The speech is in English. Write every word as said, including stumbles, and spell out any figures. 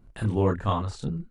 And Lord Coniston?